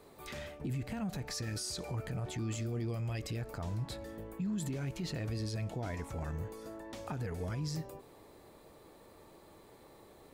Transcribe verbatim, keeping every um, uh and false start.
If you cannot access or cannot use your U M I T account, use the I T Services Enquiry form. Otherwise,